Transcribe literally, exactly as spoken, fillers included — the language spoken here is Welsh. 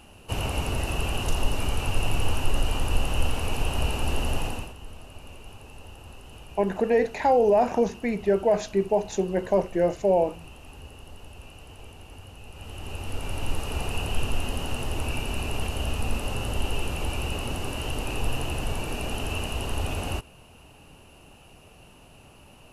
Ond gwneud cawlach wrth beidio gwasgu botwm recordio'r ffôn.